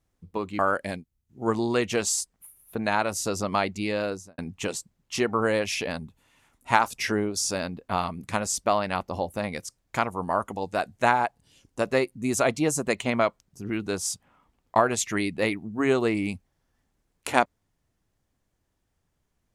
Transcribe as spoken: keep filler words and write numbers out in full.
boogie and religious fanaticism ideas and just gibberish and half-truths and um, kind of spelling out the whole thing. It's kind of remarkable that that that they these ideas that they came up through this artistry, they really kept